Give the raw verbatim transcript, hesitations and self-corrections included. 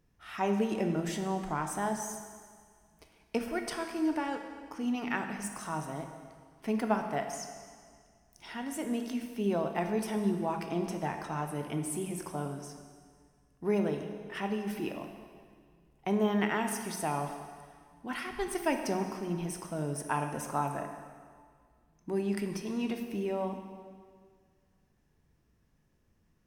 highly emotional process? If we're talking about cleaning out his closet, think about this. How does it make you feel every time you walk into that closet and see his clothes? Really, how do you feel? And then ask yourself, what happens if I don't clean his clothes out of this closet? Will you continue to feel